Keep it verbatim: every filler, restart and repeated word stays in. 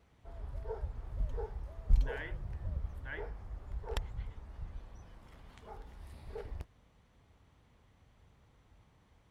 Nein, nein.